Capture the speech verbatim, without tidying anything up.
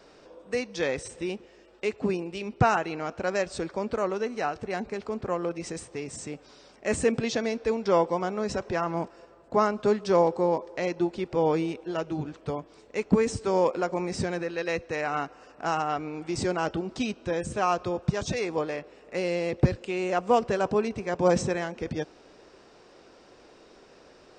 dei gesti e quindi imparino attraverso il controllo degli altri anche il controllo di se stessi. È semplicemente un gioco, ma noi sappiamo quanto il gioco educhi poi l'adulto, e questo la Commissione delle Lette ha, ha visionato un kit. È stato piacevole eh, perché a volte la politica può essere anche piacevole.